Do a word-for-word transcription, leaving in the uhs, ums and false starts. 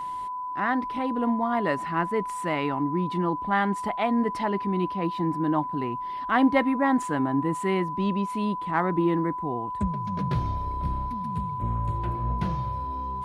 And Cable and Wireless has its say on regional plans to end the telecommunications monopoly. I'm Debbie Ransom and this is B B C Caribbean Report.